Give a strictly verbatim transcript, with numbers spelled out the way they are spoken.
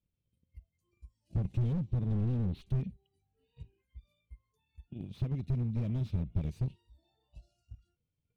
Porque hoy, por la mañana, usted sabe que tiene un día más, al parecer.